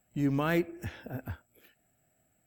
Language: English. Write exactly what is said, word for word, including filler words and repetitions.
you might, uh,